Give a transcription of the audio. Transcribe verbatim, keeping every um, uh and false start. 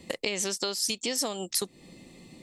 Esos dos sitios son